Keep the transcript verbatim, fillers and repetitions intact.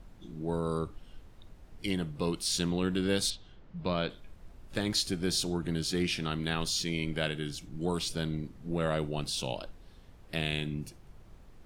were in a boat similar to this, but thanks to this organization, I'm now seeing that it is worse than where I once saw it. And